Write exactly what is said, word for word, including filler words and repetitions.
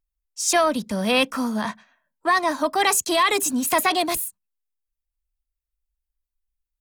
勝利と栄光は我が誇らしき主に捧げます。